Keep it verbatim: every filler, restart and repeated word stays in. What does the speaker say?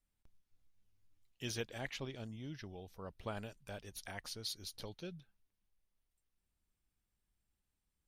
Is it actually unusual for a planet that its axis is tilted?